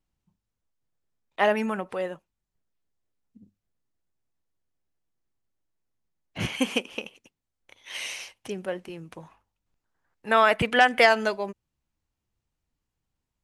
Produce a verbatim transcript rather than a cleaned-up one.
Ahora mismo no puedo. Tiempo al tiempo. No, estoy planteando con...